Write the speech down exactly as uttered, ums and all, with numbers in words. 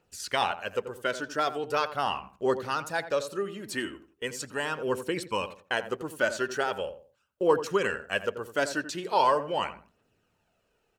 Scott at the professor travel dot com or contact us through YouTube, Instagram, or Facebook at The Professor Travel or Twitter at The Professor T R one.